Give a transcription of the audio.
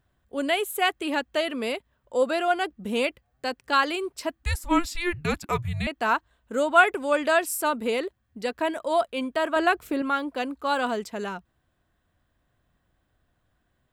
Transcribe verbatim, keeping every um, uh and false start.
उन्नैस सए तिहत्तरि मे ओबेरॉनक भेंट तत्कालीन छत्तीस वर्षीय डच अभिनेता रॉबर्ट वोल्डर्ससँ भेल जखन ओ इंटरवलक फिल्मांकन कऽ रहल छलाह।